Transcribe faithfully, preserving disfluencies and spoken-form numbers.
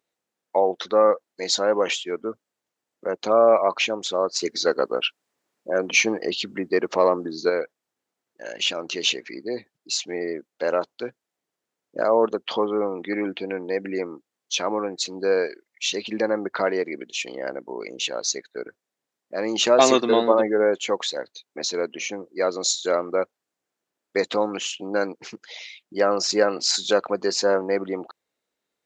altıda mesai başlıyordu ve ta akşam saat sekize kadar. Yani düşün, ekip lideri falan bizde, yani şantiye şefiydi. İsmi Berat'tı. Ya orada tozun, gürültünün, ne bileyim çamurun içinde şekillenen bir kariyer gibi düşün yani bu inşaat sektörü. Yani inşaat anladım, sektörü anladım. Bana göre çok sert. Mesela düşün, yazın sıcağında betonun üstünden yansıyan sıcak mı desem, ne bileyim